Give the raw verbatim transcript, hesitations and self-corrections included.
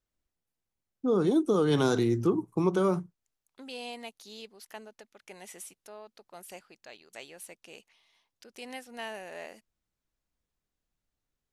Todo bien, todo bien, Adri. ¿Y tú? ¿Cómo te va? Bien, aquí buscándote porque necesito tu consejo y tu ayuda. Yo sé que tú tienes una